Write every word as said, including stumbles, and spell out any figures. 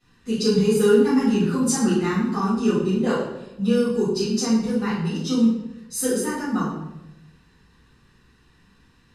Thị trường thế giới năm hai nghìn không trăm mười tám có nhiều biến động như cuộc chiến tranh thương mại Mỹ-Trung, sự gia tăng bỏng